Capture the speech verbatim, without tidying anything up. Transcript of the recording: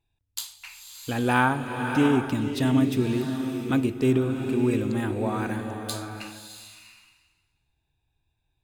Lala tye i kin cam acoli ma kitedo ki welo me awora.